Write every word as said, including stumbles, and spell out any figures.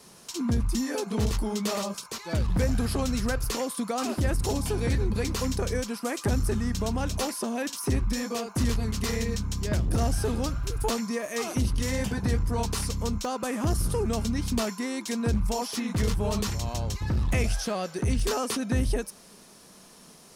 Mit dir, Doku-Nacht. Wenn du schon nicht rappst, brauchst du gar nicht erst große Reden bringen. Unterirdisch weg, kannst du lieber mal außerhalb hier debattieren gehen. Yeah. Krasse Runden von dir, ey, ich gebe dir Props. Und dabei hast du noch nicht mal gegen den Woschi gewonnen. Wow. Echt schade, ich lasse dich jetzt